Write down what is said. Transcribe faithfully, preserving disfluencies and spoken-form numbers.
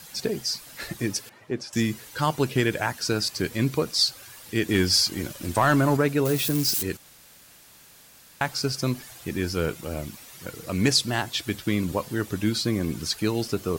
states. It's it's the complicated access to inputs. It is you know, environmental regulations. It tax system. It is a, a a mismatch between what we're producing and the skills that the